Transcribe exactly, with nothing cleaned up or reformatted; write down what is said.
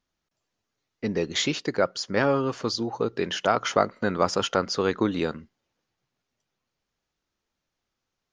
In der Geschichte gab es mehrere Versuche, den stark schwankenden Wasserstand zu regulieren.